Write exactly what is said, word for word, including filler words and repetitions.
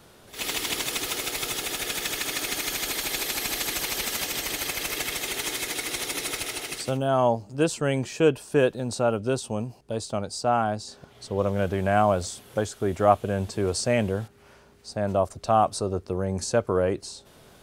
So now this ring should fit inside of this one based on its size. So what I'm going to do now is basically drop it into a sander, sand off the top so that the ring separates.